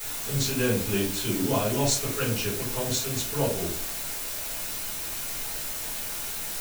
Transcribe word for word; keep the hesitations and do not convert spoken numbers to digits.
Incidentally, too, I lost the friendship of Constance Brobbel.